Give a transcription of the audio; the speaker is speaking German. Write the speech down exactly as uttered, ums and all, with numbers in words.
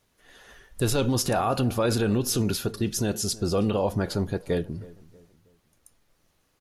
Deshalb muss der Art und Weise der Nutzung des Vertriebsnetzes besondere Aufmerksamkeit gelten.